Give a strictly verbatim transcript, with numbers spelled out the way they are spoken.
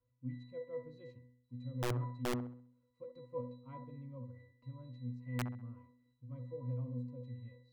We each kept our position, determined not to yield. Foot to foot, I bending over him, clenching his hand in mine, with my forehead almost touching his.